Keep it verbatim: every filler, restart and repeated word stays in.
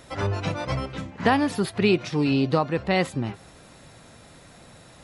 Danas uz priču i dobre pesme